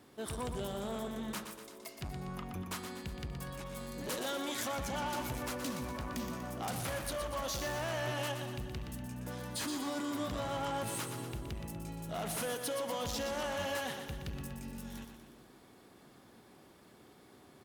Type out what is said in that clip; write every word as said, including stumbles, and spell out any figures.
خودم دلم میخواد حرف تو باشه، تو برون و برف حرف تو باشه.